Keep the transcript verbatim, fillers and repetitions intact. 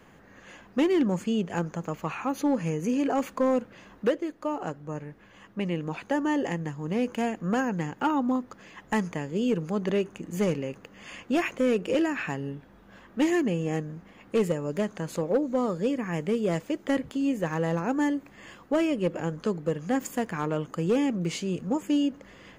من المفيد أن تتفحصوا هذه الأفكار بدقة أكبر. من المحتمل أن هناك معنى أعمق أنت غير مدرك ذلك، يحتاج إلى حل. مهنيا، إذا وجدت صعوبة غير عادية في التركيز على العمل ويجب أن تجبر نفسك على القيام بشيء مفيد،